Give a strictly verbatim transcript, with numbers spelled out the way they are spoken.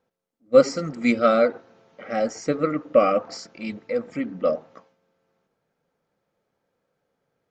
Vasant Vihar has several parks in every block.